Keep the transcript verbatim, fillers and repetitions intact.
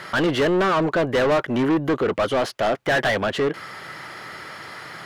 आनी जेन्ना आमकां देवाक निवेद्द करपाचो आसता त्या टायमाचेर